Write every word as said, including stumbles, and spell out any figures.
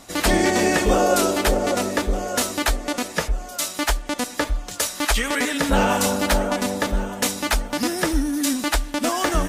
Curious love. Mm, no, no.